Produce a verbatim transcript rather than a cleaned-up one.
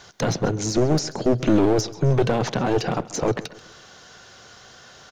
dass man so skrupellos unbedarfte Alte abzockt.